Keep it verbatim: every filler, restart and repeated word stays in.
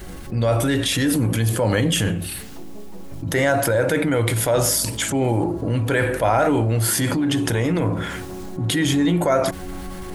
No atletismo, principalmente, tem atleta que, meu, que faz, tipo, um preparo, um ciclo de treino que gira em quatro